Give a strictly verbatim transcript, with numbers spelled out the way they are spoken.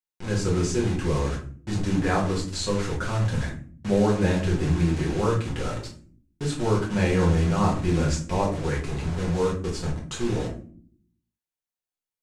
of the city dweller is due doubtless to social contact, more than to the immediate work he does. His work may or may not be less thought-awakening than work with simple tool.